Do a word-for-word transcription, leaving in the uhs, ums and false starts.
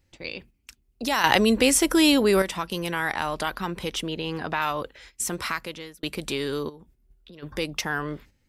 tree. Yeah, I mean, basically, we were talking in our Elle dot com pitch meeting about some packages we could do, you know, big term